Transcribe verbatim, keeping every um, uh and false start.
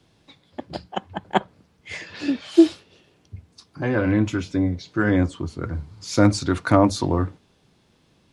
I had an interesting experience with a sensitive counselor.